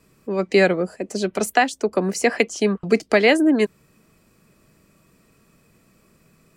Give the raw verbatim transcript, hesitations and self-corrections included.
Во-первых, это же простая штука. Мы все хотим быть полезными.